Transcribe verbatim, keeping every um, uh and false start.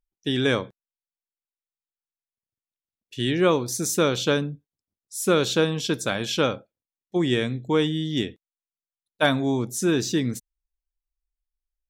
第六，皮肉是色身，色身是宅舍，不言归一也。但悟自性